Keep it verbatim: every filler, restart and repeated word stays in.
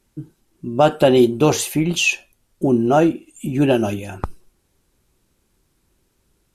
Va tenir dos fills, un noi i una noia.